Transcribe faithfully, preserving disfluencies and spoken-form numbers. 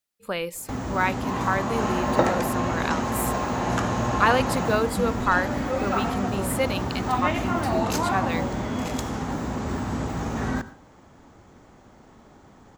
place where I can hardly leave to go somewhere else. I like to go to a park where we can be sitting and talking to each other.